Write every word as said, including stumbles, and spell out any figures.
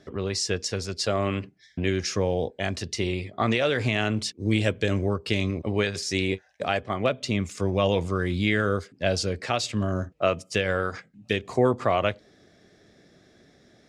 It really sits as its own neutral entity. On the other hand, we have been working with the IPONWEB team for well over a year as a customer of their BitCore product.